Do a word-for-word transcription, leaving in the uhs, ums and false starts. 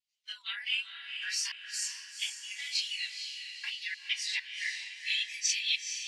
The learning, percepts, and unity are your next chapter. We continue.